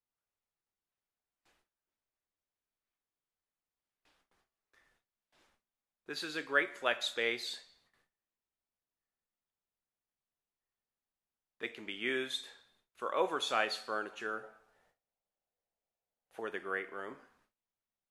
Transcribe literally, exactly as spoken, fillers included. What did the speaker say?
This is a great flex space that can be used for oversized furniture for the great room.